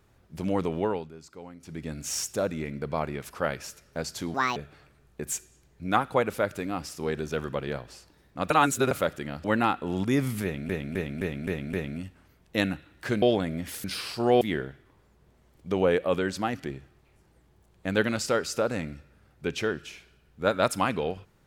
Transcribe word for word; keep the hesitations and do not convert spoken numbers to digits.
the more the world is going to begin studying the body of Christ as to why it's not quite affecting us the way it is everybody else. Not that it's not affecting us. We're not living bing, bing, bing, bing, bing, in controlling control fear the way others might be. And they're going to start studying the church. That, that's my goal.